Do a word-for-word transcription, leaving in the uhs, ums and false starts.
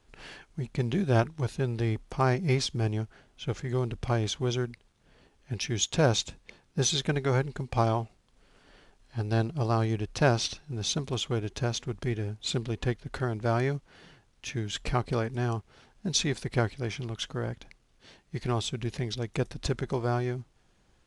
We can do that within the PyAce menu. So if you go into PyAce Wizard and choose Test, this is going to go ahead and compile and then allow you to test. And the simplest way to test would be to simply take the current value, choose Calculate Now, and see if the calculation looks correct. You can also do things like get the typical value,